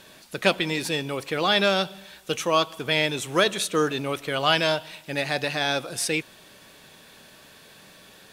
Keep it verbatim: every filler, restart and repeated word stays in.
The company is in North Carolina. The truck, the van is registered in North Carolina, and it had to have a safe